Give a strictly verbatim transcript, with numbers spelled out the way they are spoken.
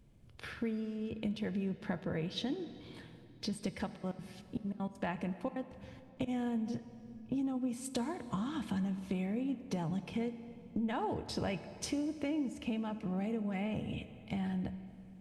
pre-interview preparation, just a couple of emails back and forth. And, you know, we start off on a very delicate note, like two things came up right away. And